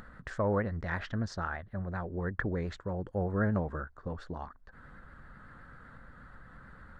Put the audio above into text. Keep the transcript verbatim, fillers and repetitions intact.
forward and dashed him aside, and without word to waste rolled over and over, close locked.